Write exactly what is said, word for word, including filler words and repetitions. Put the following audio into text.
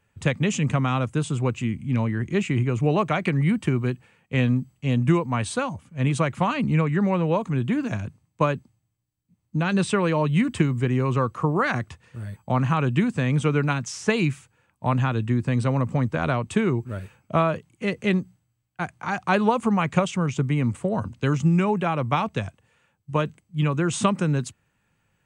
technician come out if this is what you, you know, your issue. He goes, well, look, I can YouTube it and and do it myself. And he's like, fine, you know, you're more than welcome to do that. But not necessarily all YouTube videos are correct right. on how to do things, or they're not safe on how to do things. I want to point that out too. Right. Uh, and I, I love for my customers to be informed. There's no doubt about that. But, you know, there's something that's